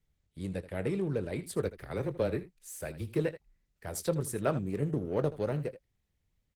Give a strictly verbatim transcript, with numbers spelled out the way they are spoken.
இந்த கடையில உள்ள லைட்ஸோட கலரை பாரு, சகிக்கல. கஸ்டமர்ஸ் எல்லாம் மிரண்டு ஓட போறாங்க.